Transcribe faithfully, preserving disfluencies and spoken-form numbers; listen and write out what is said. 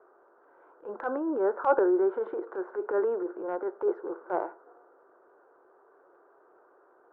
In coming years, how the relationship specifically with the United States will fare.